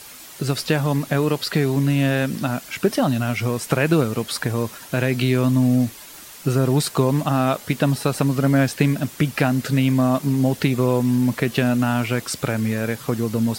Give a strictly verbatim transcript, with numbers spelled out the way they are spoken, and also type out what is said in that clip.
So vzťahom Európskej únie a špeciálne nášho stredoeurópskeho regiónu s Ruskom a pýtam sa samozrejme aj s tým pikantným motívom, keď náš ex-premiér chodil do Moskvy